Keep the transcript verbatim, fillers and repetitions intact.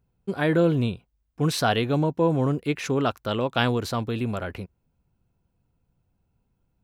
Idol न्ही, पूण सारेगमप म्हणून एक शो लागतालो कांय वर्सां पयलीं मराठींत.